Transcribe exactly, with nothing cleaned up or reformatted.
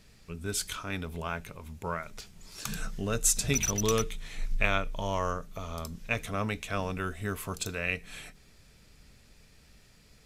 with this kind of lack of breadth. Let's take a look at our um, economic calendar here for today.